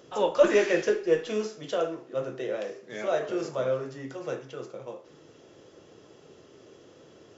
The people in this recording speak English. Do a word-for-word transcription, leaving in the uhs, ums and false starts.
oh cause you can ch choose which one you want to take right. Yeah, so I choose biology cause my teacher was quite hot.